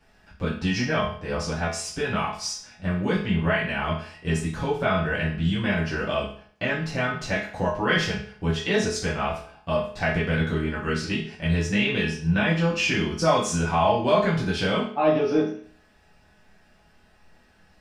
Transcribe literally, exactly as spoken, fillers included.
But did you know they also have spin-offs? And with me right now is the co-founder and B U manager of M Tam Tech Corporation, which is a spin-off of Taipei Medical University, and his name is Nigel Chu. Zhao Zihao, welcome to the show. Hi, Joseph.